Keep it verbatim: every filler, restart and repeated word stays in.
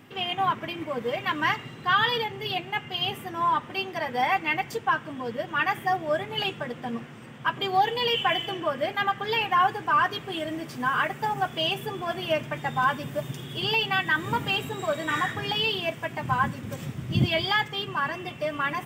வேணும் அப்படிங்கும்போது நம்ம காலையில இருந்து என்ன பேசணும் அப்படிங்கறத நினைச்சு பார்க்கும்போது மனசை ஒருநிலைப்படுத்தணும். அப்படி ஒருநிலைப்படுத்தும் போது நமக்குள்ள ஏதாவது பாதிப்பு இருந்துச்சுன்னா அடுத்தவங்க பேசும்போது ஏற்பட்ட பாதிப்பு இல்லைன்னா நம்ம பேசும்போது நமக்குள்ளேயே ஏற்பட்ட பாதிப்பு இது எல்லாத்தையும் மறந்துட்டு மனசு